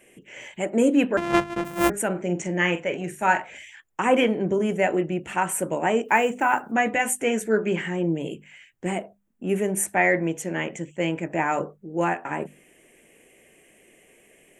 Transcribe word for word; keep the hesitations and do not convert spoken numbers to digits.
And maybe you heard something tonight that you thought, I didn't believe that would be possible. I, I thought my best days were behind me, but you've inspired me tonight to think about what I